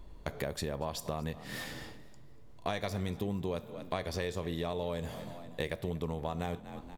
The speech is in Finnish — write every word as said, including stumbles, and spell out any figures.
hyökkäyksiä vastaan, niin aikaisemmin tuntuu, että aika seisovin jaloin, eikä tuntunut vaan näyttää